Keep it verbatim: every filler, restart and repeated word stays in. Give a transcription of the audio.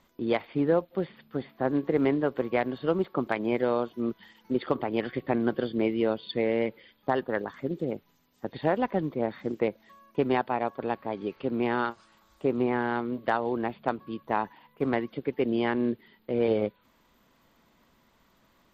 Y ha sido pues pues tan tremendo, pero ya no solo mis compañeros, mis compañeros que están en otros medios, eh, tal, pero la gente. O sea, ¿tú sabes la cantidad de gente que me ha parado por la calle, que me ha que me ha dado una estampita, que me ha dicho que tenían eh,